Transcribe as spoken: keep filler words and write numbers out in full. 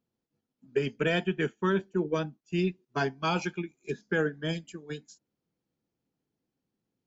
They bred the first one T by magically experimenting with